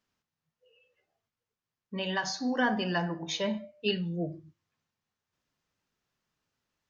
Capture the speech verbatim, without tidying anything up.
Nella sura della luce, il V